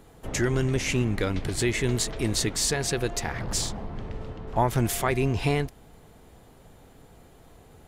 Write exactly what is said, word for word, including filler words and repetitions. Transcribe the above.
German machine gun positions in successive attacks, often fighting hand